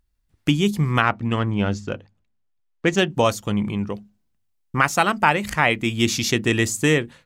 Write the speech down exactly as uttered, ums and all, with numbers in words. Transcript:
به یک مبنا نیاز داره. بذارید باز کنیم این رو. مثلا برای خرید یه شیشه دلستر